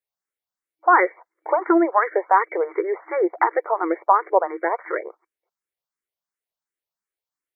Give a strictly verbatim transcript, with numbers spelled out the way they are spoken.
Plus, Quint only works with factories that use safe, ethical, and responsible manufacturing.